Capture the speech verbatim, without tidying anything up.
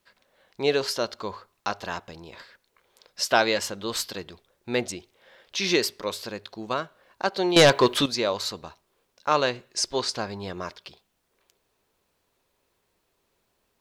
nedostatkoch a trápeniach. Stavia sa do stredu, medzi, čiže sprostredkúva, a to nie ako cudzia osoba, ale z postavenia matky.